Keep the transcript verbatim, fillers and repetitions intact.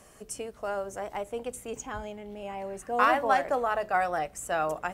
Too close. I, I think it's the Italian in me. I always go overboard. I like a lot of garlic, so I